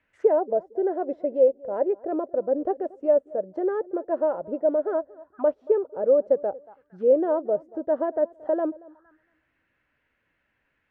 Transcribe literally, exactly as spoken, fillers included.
वस्तुनः विषये कार्यक्रमप्रबन्धकस्य सर्जनात्मकः अभिगमः मह्यम् अरोचत, येन वस्तुतः तत् स्थलम्